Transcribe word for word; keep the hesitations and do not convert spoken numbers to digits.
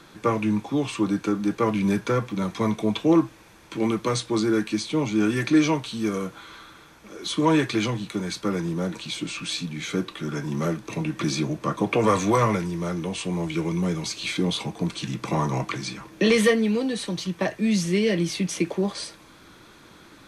Départ d'une course ou au départ d'une étape ou d'un point de contrôle, pour ne pas se poser la question, je veux dire, il y a que les gens qui... Euh, souvent, il y a que les gens qui ne connaissent pas l'animal qui se soucient du fait que l'animal prend du plaisir ou pas. Quand on va voir l'animal dans son environnement et dans ce qu'il fait, on se rend compte qu'il y prend un grand plaisir. Les animaux ne sont-ils pas usés à l'issue de ces courses ?